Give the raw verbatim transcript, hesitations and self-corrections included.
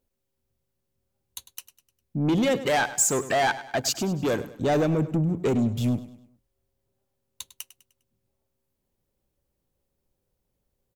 Miliyan ɗaya sau ɗaya a cikin biyar ya zama dubu ɗari biyu.